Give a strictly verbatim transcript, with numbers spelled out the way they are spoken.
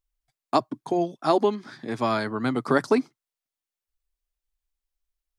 Up Call album, if I remember correctly.